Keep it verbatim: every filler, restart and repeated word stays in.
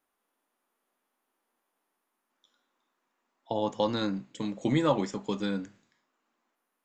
어, 나는 좀 고민하고 있었거든.